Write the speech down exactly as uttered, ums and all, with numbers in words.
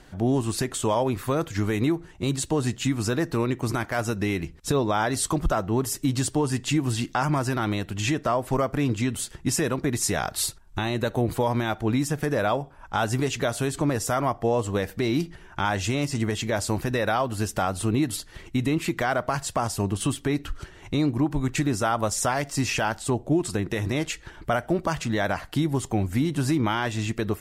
abuso sexual infanto-juvenil em dispositivos eletrônicos na casa dele. Celulares, computadores e dispositivos de armazenamento digital foram apreendidos e serão periciados. Ainda conforme a Polícia Federal, as investigações começaram após o F B I, a Agência de Investigação Federal dos Estados Unidos, identificar a participação do suspeito em um grupo que utilizava sites e chats ocultos da internet para compartilhar arquivos com vídeos e imagens de pedofilia.